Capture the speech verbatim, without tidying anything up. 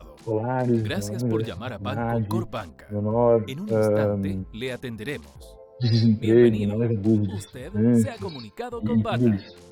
Solaris, Gracias por llamar a Banco Corpbanca. En un instante um, le atenderemos. Bienvenido. Usted se ha comunicado con Bata.